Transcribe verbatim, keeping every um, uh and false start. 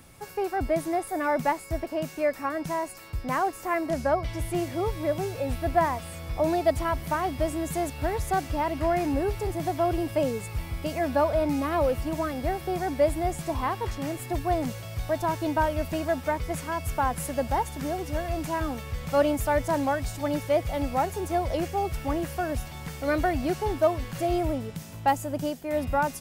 For business in our Best of the Cape Fear contest, now it's time to vote to see who really is the best. Only the top five businesses per subcategory moved into the voting phase. Get your vote in now if you want your favorite business to have a chance to win. We're talking about your favorite breakfast hotspots to the best realtor in town. Voting starts on March twenty-fifth and runs until April twenty-first. Remember, you can vote daily. Best of the Cape Fear is brought to you